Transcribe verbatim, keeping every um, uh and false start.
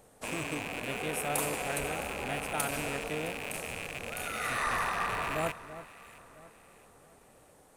देखिए सर लोग खड़े हुए मैच का आनंद लेते हुए बहुत बहुत